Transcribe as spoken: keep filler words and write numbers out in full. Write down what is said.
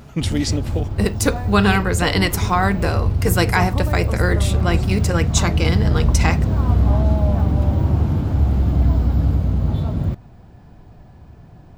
It's reasonable. To one hundred percent. And it's hard though, because like I have to fight the urge like you to like check in and like text.